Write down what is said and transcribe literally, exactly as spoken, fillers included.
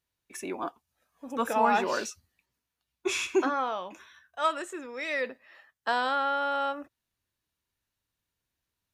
that you want. Oh, the floor is yours. oh. Oh, this is weird. Um...